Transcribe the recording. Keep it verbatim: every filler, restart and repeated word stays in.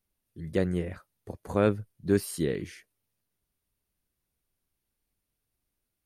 Ils gagnèrent, pour preuve, deux sièges.